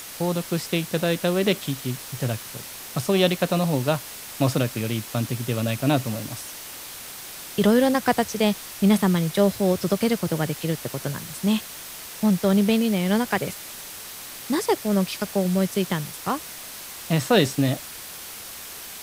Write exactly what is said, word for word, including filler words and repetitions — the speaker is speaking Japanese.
購読していただいた上で聞いていただくと、まあ、そういうやり方の方が、まあ、おそらくより一般的ではないかなと思います。いろいろな形で皆様に情報を届けることができるってことなんですね。本当に便利な世の中です。なぜこの企画を思いついたんですか？えそうですね